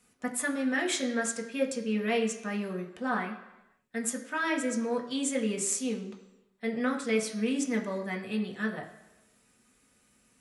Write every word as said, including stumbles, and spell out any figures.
But some emotion must appear to be raised by your reply, and surprise is more easily assumed and not less reasonable than any other.